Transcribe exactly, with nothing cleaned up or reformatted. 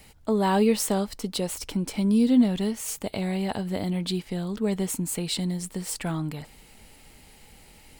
Allow yourself to just continue to notice the area of the energy field where the sensation is the strongest.